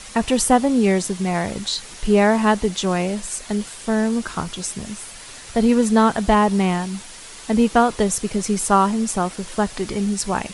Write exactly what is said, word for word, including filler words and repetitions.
After seven years of marriage, Pierre had the joyous and firm consciousness that he was not a bad man, and he felt this because he saw himself reflected in his wife.